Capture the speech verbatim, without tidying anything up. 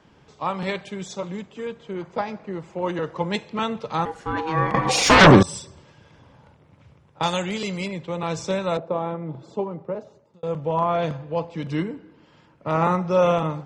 I'm here to salute you, to thank you for your commitment and for your service. And I really mean it when I say that I'm so impressed uh, by what you do. And uh,